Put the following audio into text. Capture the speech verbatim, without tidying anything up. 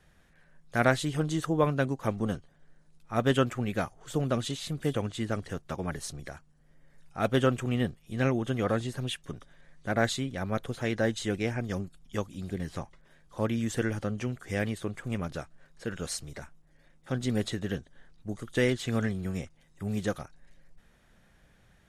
나라시 현지 소방당국 간부는 아베 전 총리가 후송 당시 심폐정지 상태였다고 말했습니다. 아베 전 총리는 이날 오전 열한 시 삼십 분 나라시 야마토 사이다이 지역의 한 역 인근에서 거리 유세를 하던 중 괴한이 쏜 총에 맞아 쓰러졌습니다. 현지 매체들은 목격자의 증언을 인용해 용의자가